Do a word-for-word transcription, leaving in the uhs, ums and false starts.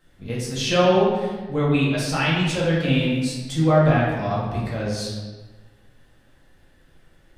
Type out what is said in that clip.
It's the show where we assign each other games to our backlog because